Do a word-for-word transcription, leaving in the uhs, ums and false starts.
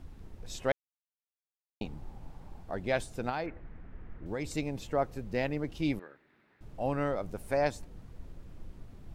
Straight. Our guest tonight, racing instructor Danny McKeever, owner of the Fast